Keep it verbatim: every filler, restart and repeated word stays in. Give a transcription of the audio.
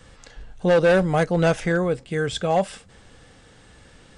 Hello there, Michael Neff here with Gears Golf.